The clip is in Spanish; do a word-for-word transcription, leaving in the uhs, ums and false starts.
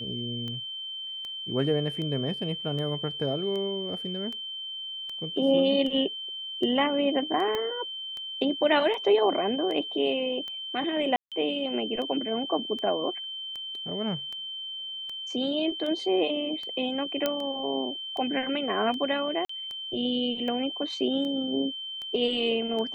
Y igual ya viene fin de mes, ¿tenéis planeado comprarte algo a fin de mes? ¿Con tu sueldo? El- la verdad, y por ahora estoy ahorrando, es que más adelante me quiero comprar un computador. Ah, bueno. Sí, entonces eh, no quiero comprarme nada por ahora y lo único sí, eh, me gustaría